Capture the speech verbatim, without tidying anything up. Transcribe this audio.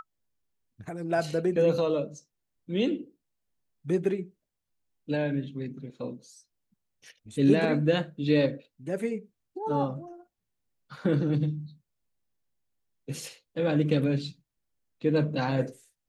احنا بنلعب ده كده بدري. خلاص. مين؟ بدري لا مش بدري خالص. مش اللاعب بدري ده جافي. جافي. اه عيب عليك يا باشا. كده التعادل.